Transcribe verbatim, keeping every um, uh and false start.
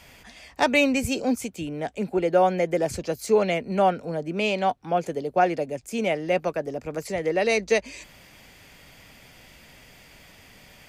A Brindisi un sit-in in cui le donne dell'associazione Non Una di Meno, molte delle quali ragazzine all'epoca dell'approvazione della legge,